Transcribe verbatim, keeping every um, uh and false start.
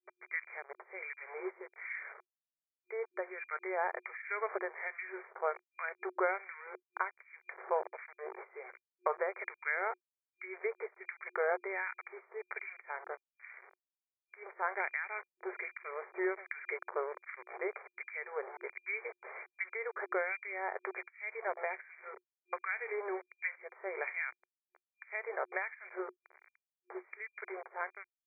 den her mentale genese. Det, der hjælper, det er, at du slukker for den her nyhedsstrøm, og at du gør noget aktivt for at få ro i sind. Og hvad kan du gøre? Det vigtigste, du kan gøre, det er at give slip på dine tanker. Dine tanker er der. Du skal ikke prøve at styre dem. Du skal ikke prøve at få dem væk. Det kan du alligevel ikke. Men det, du kan gøre, det er, at du kan tage din opmærksomhed, og gør det lige nu, mens jeg taler her. Tag din opmærksomhed. Giv slip på dine tanker.